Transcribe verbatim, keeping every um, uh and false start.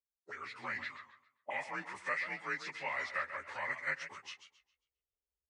There's Grainger, offering professional-grade supplies backed by product experts.